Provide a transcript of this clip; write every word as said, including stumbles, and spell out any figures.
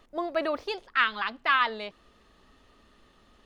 มึงไปดูที่อ่างล้างจานเลย